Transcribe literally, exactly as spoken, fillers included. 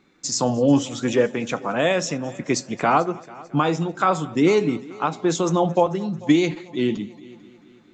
se são monstros que de repente aparecem, não fica explicado, mas no caso dele, as pessoas não podem ver ele.